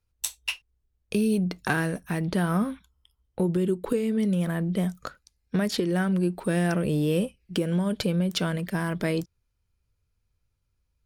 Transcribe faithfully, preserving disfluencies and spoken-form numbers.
Eid al-Adha obedo kwe me nino adek ma cilam gikwero iye gin ma otime chon i kare pa